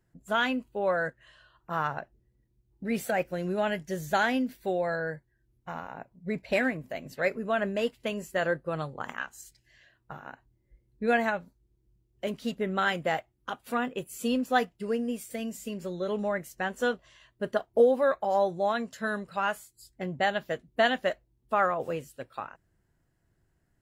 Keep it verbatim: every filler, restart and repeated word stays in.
design for uh, recycling. We want to design for uh, repairing things, right? We want to make things that are going to last. Uh, we want to have and keep in mind that up front, it seems like doing these things seems a little more expensive, but the overall long-term costs and benefit benefit far outweighs the cost.